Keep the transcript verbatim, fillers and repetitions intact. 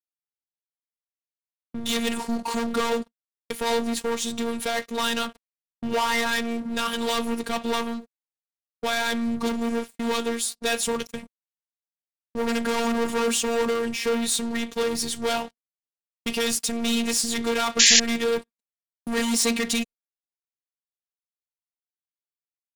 Given who could go, if all of these horses do in fact line up, why I'm not in love with a couple of them, why I'm good with a few others, that sort of thing. We're gonna go in reverse order and show you some replays as well, because to me this is a good opportunity to really sink your teeth